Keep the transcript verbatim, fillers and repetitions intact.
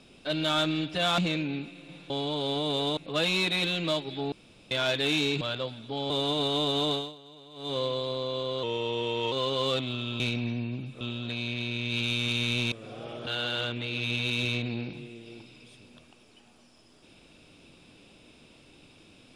أنعمت عليهم غير المغضوب عليهم ولا الضالين آمين.